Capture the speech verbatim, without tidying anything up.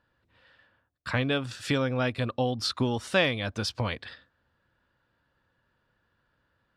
Kind of feeling like an old school thing at this point.